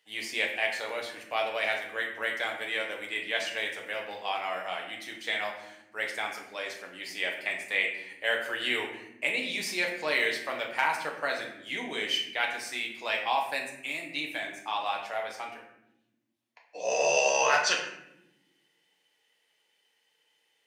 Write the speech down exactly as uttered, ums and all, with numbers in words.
U C F X O S, which by the way has a great breakdown video that we did yesterday. It's available on our uh, YouTube channel. Breaks down some plays from U C F Kent State. Eric, for you, any U C F players from the past or present you wish got to see play offense and defense a la Travis Hunter? Oh, that's a